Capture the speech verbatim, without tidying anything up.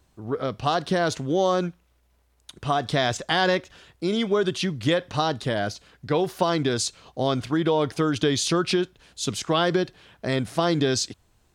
uh, Podcast One, Podcast Addict, anywhere that you get podcasts, go find us on Three Dog Thursday. Search it, subscribe it, and find us.